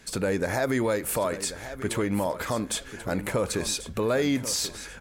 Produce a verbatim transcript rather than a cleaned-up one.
Today, the heavyweight fight between Mark Hunt and Curtis Blaydes.